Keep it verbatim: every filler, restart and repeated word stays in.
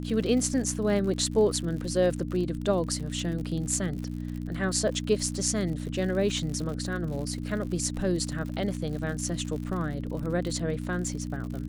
She would instance the way in which sportsmen preserve the breed of dogs who have shown keen scent, and how such gifts descend for generations amongst animals who cannot be supposed to have anything of ancestral pride or hereditary fancies about them.